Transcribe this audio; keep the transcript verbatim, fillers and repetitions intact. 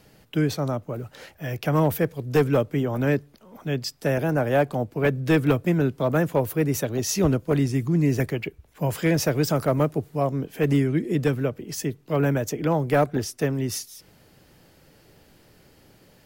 deux cents emplois-là. Euh, comment on fait pour développer? On a, on a du terrain derrière qu'on pourrait développer, mais le problème, il faut offrir des services. Si on n'a pas les égouts ni les aqueducs, il faut offrir un service en commun pour pouvoir faire des rues et développer. C'est problématique. Là, on regarde le système, les